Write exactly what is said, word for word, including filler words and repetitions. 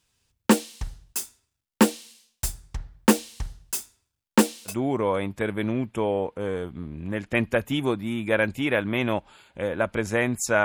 Maduro è intervenuto eh, nel tentativo di garantire almeno eh, la presenza